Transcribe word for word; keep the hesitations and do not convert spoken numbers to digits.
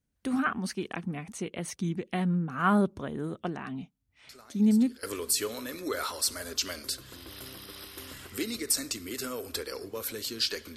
Du har måske lagt mærke til, at skibe er meget brede og lange. De er nemlig Revolution im Warehouse Management. Wenige Zentimeter unter der Oberfläche stecken